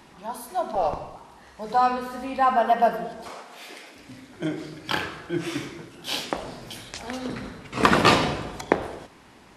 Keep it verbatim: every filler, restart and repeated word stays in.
Jasno bo. Odavno se vi raba ne bavite.